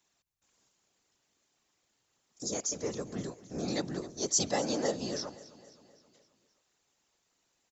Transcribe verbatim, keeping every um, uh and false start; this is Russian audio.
Я тебя люблю, не люблю, я тебя ненавижу.